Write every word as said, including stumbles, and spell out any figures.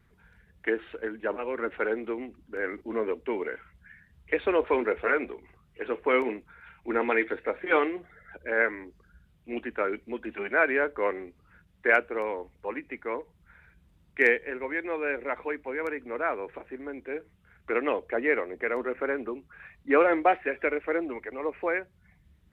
que es el llamado referéndum del uno de octubre. Eso no fue un referéndum, eso fue un, una manifestación eh, multitudinaria con teatro político que el gobierno de Rajoy podía haber ignorado fácilmente, pero no, cayeron en que era un referéndum, y ahora en base a este referéndum que no lo fue,